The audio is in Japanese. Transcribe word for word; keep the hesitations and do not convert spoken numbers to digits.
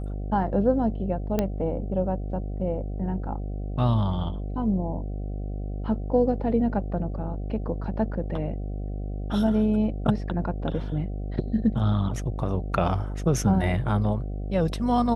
はい、渦巻きが取れて広がっちゃって、で、なんか、あパンも発酵が足りなかったのか、結構硬くて、あまり美味しくなかったですね。あ、ああ、そっかそっか。そうですよはい。ね。あの、いや、うちもあの、